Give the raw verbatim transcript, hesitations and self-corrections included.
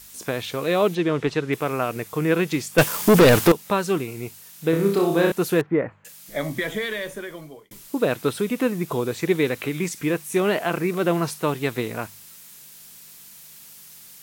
special e oggi abbiamo il piacere di parlarne con il regista Uberto Pasolini. Benvenuto Uberto su S B S. È un piacere essere con voi. Uberto, sui titoli di coda si rivela che l'ispirazione arriva da una storia vera.